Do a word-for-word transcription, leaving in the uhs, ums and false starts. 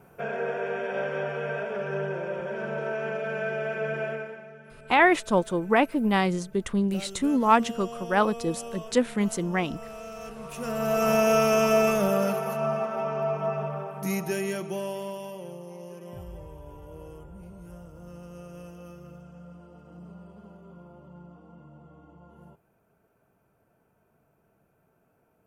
Aristotle recognizes between these two logical correlatives a difference in rank.